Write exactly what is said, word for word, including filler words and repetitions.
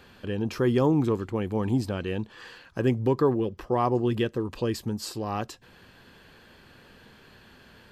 And Trae Young's over twenty-four, and he's not in. I think Booker will probably get the replacement slot.